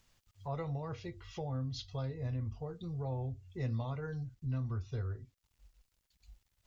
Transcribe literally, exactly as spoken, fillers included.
Automorphic forms play an important role in modern number theory.